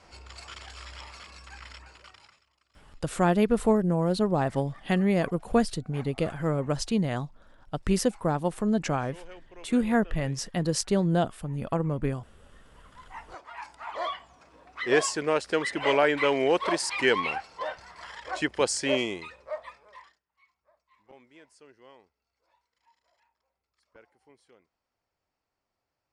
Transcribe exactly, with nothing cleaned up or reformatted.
The Friday before Nora's arrival, Henriette requested me to get her a rusty nail, a piece of gravel from the drive, two hairpins, and a steel nut from the automobile. Esse nós temos que bolar ainda um outro esquema. Tipo assim, bombinha de São João. Espero que funcione.